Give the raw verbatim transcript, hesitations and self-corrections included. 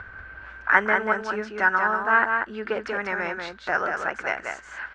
And then once you've done all of that, you get to an image that looks like this.